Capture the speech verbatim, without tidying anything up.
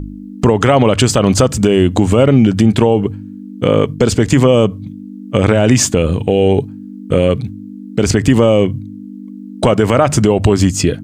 programul acesta anunțat de guvern dintr-o uh, perspectivă realistă, o uh, perspectivă cu adevărat de opoziție.